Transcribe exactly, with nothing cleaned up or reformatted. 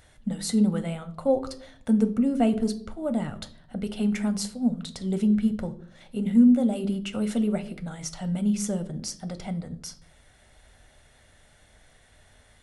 No sooner were they uncorked than the blue vapours poured out and became transformed to living people, in whom the lady joyfully recognised her many servants and attendants.